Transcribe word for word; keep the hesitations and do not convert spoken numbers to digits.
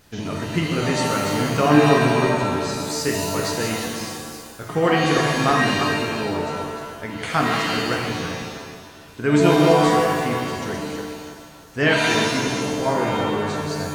of the people of Israel who died on the wilderness of sin by stages, according to the commandment of the Lord, and cannot be reckoned with. But there was no water for people to drink. Therefore, people borrowed the water.